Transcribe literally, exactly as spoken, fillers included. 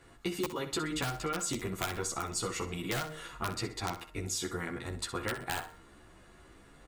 If you'd like to reach out to us, you can find us on social media, on TikTok, Instagram, and Twitter at